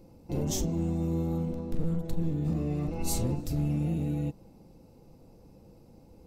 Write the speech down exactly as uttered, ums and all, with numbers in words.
Yaşayan perde seti